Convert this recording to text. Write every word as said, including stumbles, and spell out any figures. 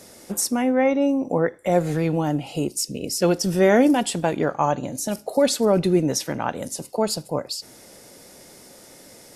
It's my writing or everyone hates me. So it's very much about your audience. And of course, we're all doing this for an audience. Of course, of course.